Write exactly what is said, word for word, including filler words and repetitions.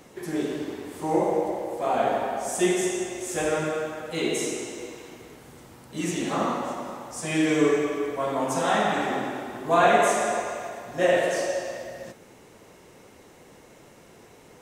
three, four, five, six, seven, eight. Easy, huh? So you do one more time. You do right, left.